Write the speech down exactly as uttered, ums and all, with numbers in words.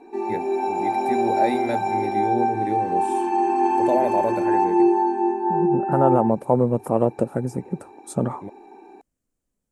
وبيكتبوا قايمة بمليون ومليون ونص. انت طبعا اتعرضت لحاجة زي كده. انا لما اتعامل اتعرضت لحاجه زي كده بصراحه.